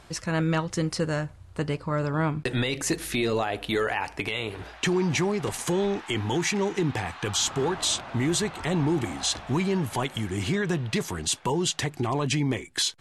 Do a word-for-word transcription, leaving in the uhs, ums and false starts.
just kind of melt into the, the decor of the room. It makes it feel like you're at the game. To enjoy the full emotional impact of sports, music, and movies, we invite you to hear the difference Bose technology makes.